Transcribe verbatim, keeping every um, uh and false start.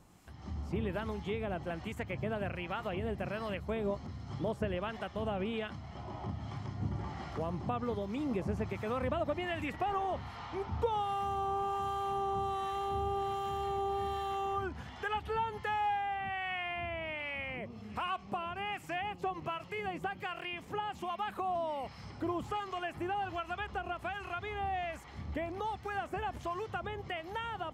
Sí, le dan un llega al atlantista que queda derribado ahí en el terreno de juego. No se levanta todavía. Juan Pablo Domínguez es el que quedó derribado. Viene el disparo. ¡Gol del Atlante! Aparece Edson Partida y saca riflazo abajo, cruzando la estirada del guardameta Rafael Ramírez, que no puede hacer absolutamente nada.